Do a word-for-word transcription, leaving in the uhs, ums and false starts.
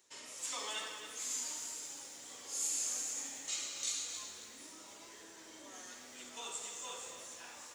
Keep close, keep close.